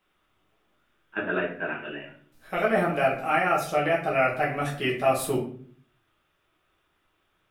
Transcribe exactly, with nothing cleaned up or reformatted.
هرکله راغلی یم. ښاغلی همدرد، آیا استرالیا ته له راتګ مخکې تاسو